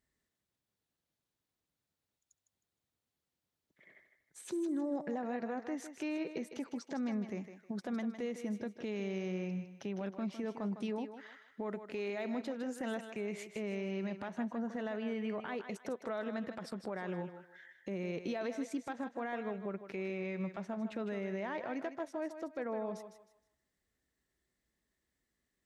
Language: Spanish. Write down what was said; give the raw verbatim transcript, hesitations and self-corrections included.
Sí, no, la verdad es que es que justamente, justamente siento que, que igual coincido contigo, porque hay muchas veces en las que eh, me pasan cosas en la vida y digo, ay, esto probablemente pasó por algo. Eh, y a veces sí pasa por algo, porque me pasa mucho de, de ay, ahorita pasó esto, pero